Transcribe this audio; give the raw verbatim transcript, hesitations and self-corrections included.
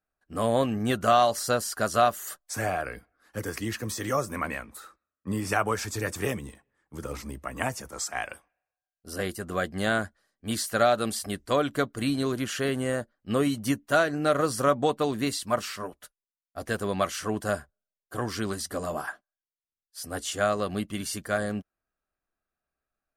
Но он не дался, сказав: «Сэр, это слишком серьезный момент. Нельзя больше терять времени. Вы должны понять это, сэр». За эти два дня мистер Адамс не только принял решение, но и детально разработал весь маршрут. От этого маршрута кружилась голова. Сначала мы пересекаем